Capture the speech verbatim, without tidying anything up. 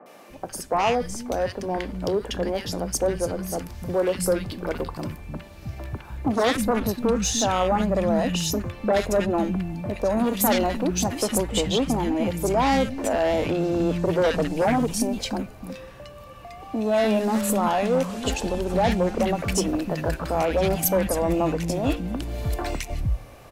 отспалась, поэтому лучше, конечно, воспользоваться более стойким продуктом. Волшебная тушь Wonderlash, пять в одном. Это универсальная тушь на все случаи жизни, она и разделяет, и придает объем ресничкам. Я ее наслаиваю, хочу, чтобы взгляд был прям активный, так как я не использовала много теней.